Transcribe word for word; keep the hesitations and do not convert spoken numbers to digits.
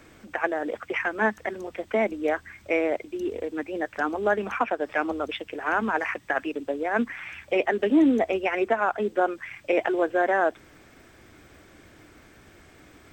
على الاقتحامات المتتالية لمدينة رام الله، لمحافظة رام الله بشكل عام على حد تعبير البيان. البيان يعني دعا أيضا الوزارات